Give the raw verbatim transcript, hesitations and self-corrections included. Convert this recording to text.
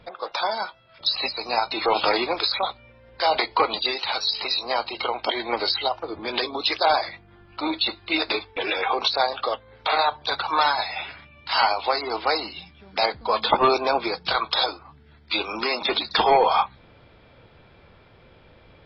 ก็ท่าสิสัญญาตีกรงปรีนั่นเป็นสลับการเด็กคนยี่ถ้าสิสัญญาตีกรงปรีนั่นเป็นสลับนั่นเป็นเมียนในมูจิได้กูจิบเปียเด็กเลยฮุนไซน์ก็ปราบจะขมายหาไว้ไว้ได้ก็เทินยังเวียดตรำเถื่อเปลี่ยนเมียนจะติดทั่ว